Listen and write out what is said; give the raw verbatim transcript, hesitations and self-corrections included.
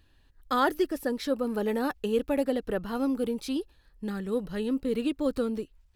ఆర్థిక సంక్షోభం వలన ఏర్పడగల ప్రభావం గురించి నాలో భయం పెరిగిపోతోంది.